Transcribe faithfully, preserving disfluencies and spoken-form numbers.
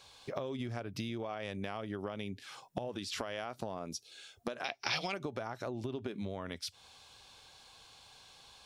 oh, you had a D U I and now you're running all these triathlons. But I, I want to go back a little bit more and explain